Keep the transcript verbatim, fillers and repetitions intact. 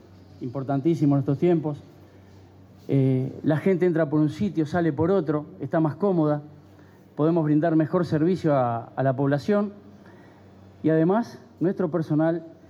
importantísimo en estos tiempos. Eh, la gente entra por un sitio, sale por otro, está más cómoda, podemos brindar mejor servicio a, a la población y además nuestro personal